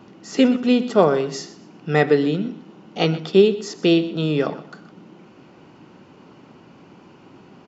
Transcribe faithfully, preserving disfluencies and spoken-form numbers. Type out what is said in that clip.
Simply Toys, Maybelline, and Kate Spade New York.